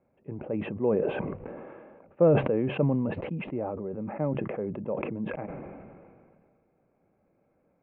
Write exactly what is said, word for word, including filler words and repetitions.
in place of lawyers. First, though, someone must teach the algorithm how to code the documents accurately.